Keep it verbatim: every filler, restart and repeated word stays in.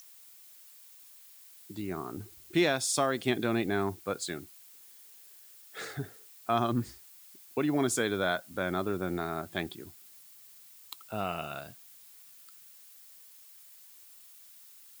Dion. P S. Sorry, can't donate now, but soon. um, what do you want to say to that, Ben, other than uh, thank you? Uh,